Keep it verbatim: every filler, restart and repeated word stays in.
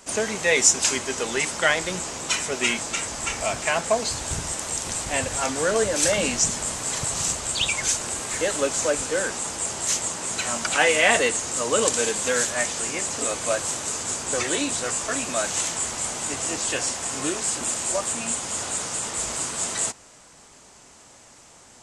thirty days since we did the leaf grinding for the uh, compost, and I'm really amazed. It looks like dirt. Um, I added a little bit of dirt actually into it, but the leaves are pretty much, it's, it's just loose and fluffy.